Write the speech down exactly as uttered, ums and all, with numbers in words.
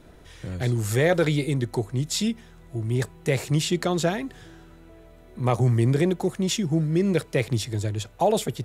Juist. En hoe verder je in de cognitie, hoe meer technisch je kan zijn. Maar hoe minder in de cognitie, hoe minder technisch je kan zijn. Dus alles wat je